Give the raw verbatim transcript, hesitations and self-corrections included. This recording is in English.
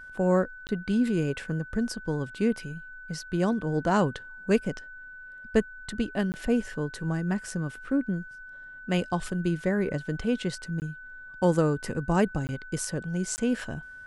For to deviate from the principle of duty is beyond all doubt wicked, but to be unfaithful to my maxim of prudence may often be very advantageous to me, although to abide by it is certainly safer.